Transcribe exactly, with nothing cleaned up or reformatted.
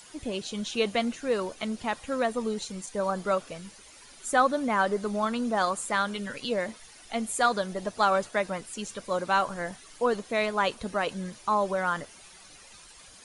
temptation she had been true, and kept her resolution still unbroken. Seldom now did the warning bells sound in her ear, and seldom did the flower's fragrance cease to float about her, or the fairy light to brighten all whereon it